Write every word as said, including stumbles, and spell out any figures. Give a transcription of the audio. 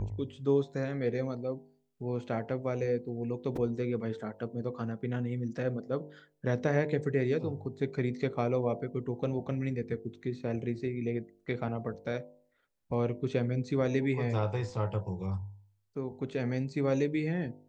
कुछ दोस्त हैं मेरे, मतलब वो स्टार्टअप वाले हैं, तो वो लोग तो बोलते हैं कि भाई स्टार्टअप में तो खाना पीना नहीं मिलता है, मतलब रहता है कैफेटेरिया, तुम खुद से खरीद के खा लो, वहाँ पे कोई टोकन वोकन भी नहीं देते, खुद की सैलरी से ही लेके खाना पड़ता है। और कुछ एमएनसी वाले भी कुछ हैं। ज्यादा ही स्टार्टअप होगा। तो कुछ एमएनसी वाले भी हैं